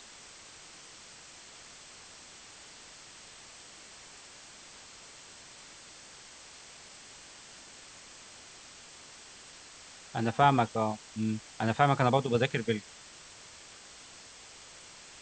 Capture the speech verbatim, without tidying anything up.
انا فاهمك اه. مم. انا فاهمك، انا برضو بذاكر